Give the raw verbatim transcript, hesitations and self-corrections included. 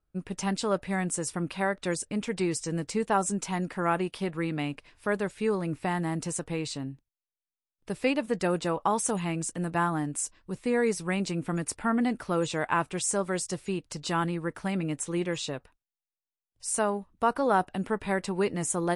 potential appearances from characters introduced in the two thousand ten Karate Kid remake, further fueling fan anticipation. The fate of the dojo also hangs in the balance, with theories ranging from its permanent closure after Silver's defeat to Johnny reclaiming its leadership. So, buckle up and prepare to witness a